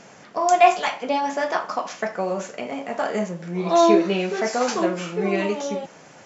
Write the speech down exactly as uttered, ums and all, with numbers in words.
Oh, there's like there was a dog called Freckles and I I thought that's a really cute name. Freckles is a really cute